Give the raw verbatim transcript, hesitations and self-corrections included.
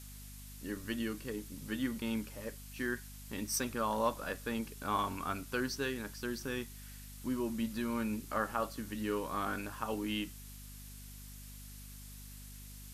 your video ca video game capture and sync it all up. I think um, on Thursday, next Thursday, we will be doing our how-to video on how we